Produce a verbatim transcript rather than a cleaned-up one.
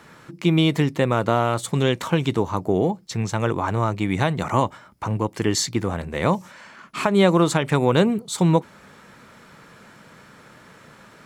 느낌이 들 때마다 손을 털기도 하고 증상을 완화하기 위한 여러 방법들을 쓰기도 하는데요. 한의학으로 살펴보는 손목